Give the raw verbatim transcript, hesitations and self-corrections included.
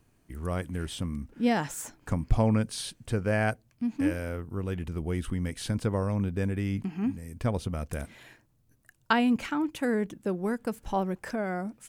right? And there's some yes. components to that mm-hmm. uh, related to the ways we make sense of our own identity. Mm-hmm. Tell us about that. I encountered the work of Paul Ricoeur